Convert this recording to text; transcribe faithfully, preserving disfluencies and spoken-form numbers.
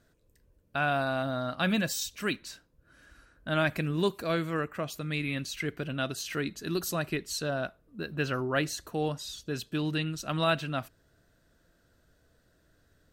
Uh, I'm in a street, and I can look over across the median strip at another street. It looks like it's uh, th- there's a race course, there's buildings. I'm large enough.